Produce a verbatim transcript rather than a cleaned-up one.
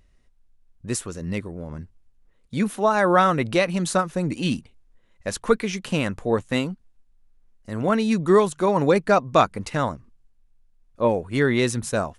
This was a nigger woman. "You fly around to get him something to eat, as quick as you can, poor thing. And one of you girls go and wake up Buck and tell him. Oh, here he is himself.